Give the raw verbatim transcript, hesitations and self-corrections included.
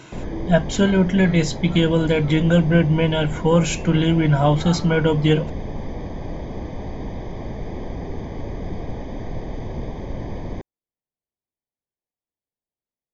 Absolutely despicable that gingerbread men are forced to live in houses made of their